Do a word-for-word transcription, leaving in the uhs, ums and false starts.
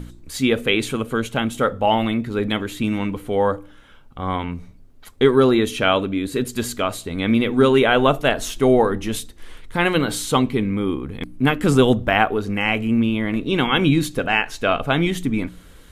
see a face for the first time start bawling because they'd never seen one before. Um, it really is child abuse. It's disgusting. I mean, it really, I left that store just kind of in a sunken mood. Not because the old bat was nagging me or anything. You know, I'm used to that stuff. I'm used to being